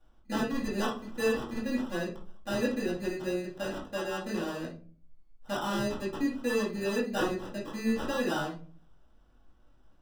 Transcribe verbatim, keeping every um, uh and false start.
Manche gedachten fürchten den Halt, alle Fürchte fast verlassen. Vereint der Typ für die Leute, die Leute,